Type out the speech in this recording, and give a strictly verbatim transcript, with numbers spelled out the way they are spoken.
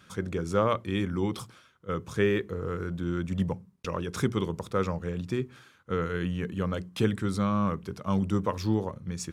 près de Gaza et l'autre euh, près euh, de, du Liban. Genre, il y a très peu de reportages en réalité. Euh, il y, y en a quelques-uns, peut-être un ou deux par jour, mais c'est